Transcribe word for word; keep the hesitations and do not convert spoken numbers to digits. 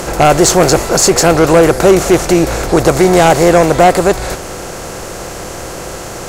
Uh, this one's a, a six hundred litre P fifty with the Vineyard head on the back of it.